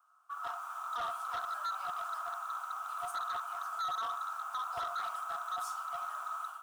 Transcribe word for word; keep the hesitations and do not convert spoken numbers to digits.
กรณีที่แบบทางโรงเรียนเนี่ยคือแบบมีประสบการณ์เนี่ยคือเราต้องต้องตรวจใหม่คือแบบเราฉีดได้เลย